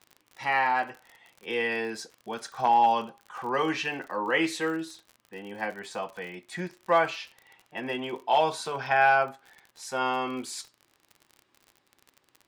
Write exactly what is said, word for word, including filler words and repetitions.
pad is what's called corrosion erasers. Then you have yourself a toothbrush, and then you also have some